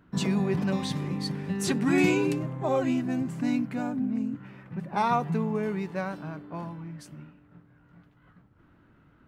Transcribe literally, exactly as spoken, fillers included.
You with no space to breathe or even think of me, without the worry that I'd always leave.